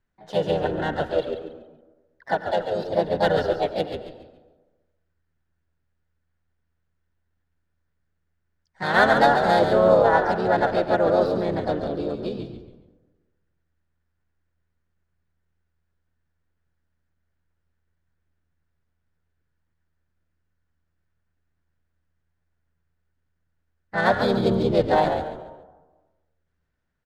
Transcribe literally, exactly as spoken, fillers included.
अच्छे से बनना तो फिर कब तक दूसरे पे भरोसे बैठेगी। हाँ मतलब जो आखिरी वाला पेपर होगा उसमें नकल थोड़ी होगी। हाँ तीन दिन की देता है।